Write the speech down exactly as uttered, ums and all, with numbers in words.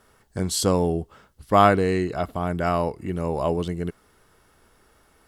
And so Friday, I find out, you know, I wasn't going to